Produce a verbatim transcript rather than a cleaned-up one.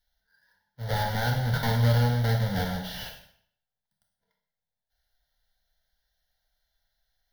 و من میخوام برم ببینمش.